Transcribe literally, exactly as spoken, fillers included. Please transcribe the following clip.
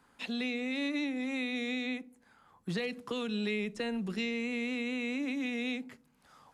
حليت وجاي تقول لي تنبغيك